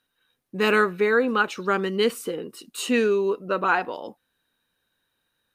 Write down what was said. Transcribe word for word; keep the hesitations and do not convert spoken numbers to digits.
that are very much reminiscent to the Bible.